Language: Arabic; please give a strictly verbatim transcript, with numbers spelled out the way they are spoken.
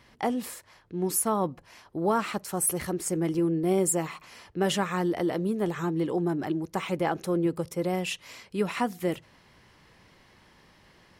ألف مصاب، واحد فاصلة خمسة مليون نازح، ما جعل الأمين العام للأمم المتحدة أنطونيو غوتيريش يحذر